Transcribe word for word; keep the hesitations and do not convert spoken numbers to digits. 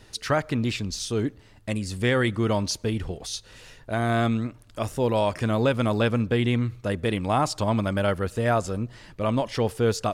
track conditions suit, and he's very good on Speed Horse. Um, I thought, oh, can eleven eleven beat him? They bet him last time when they met over a thousand, but I'm not sure first up